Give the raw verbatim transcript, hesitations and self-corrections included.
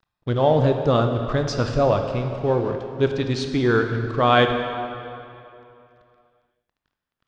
When all had done, the Prince Hafela came forward, lifted his spear, and cried,